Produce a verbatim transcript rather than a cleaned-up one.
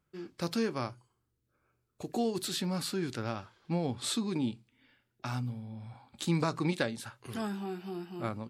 うん、例えばここを映します言うたらもうすぐにあの金箔みたいにさ、うん、あの